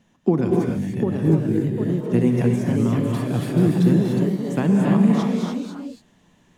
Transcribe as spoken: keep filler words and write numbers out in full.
oder für der Himmel, der den ganzen Mond erfüllte, wann rauscht